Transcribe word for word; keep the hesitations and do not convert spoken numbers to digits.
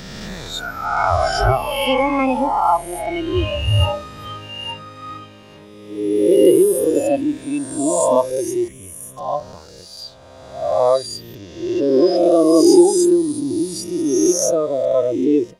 Garantiert.